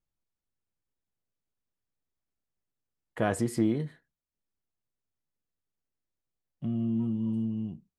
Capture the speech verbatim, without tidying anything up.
Casi sí. Mm,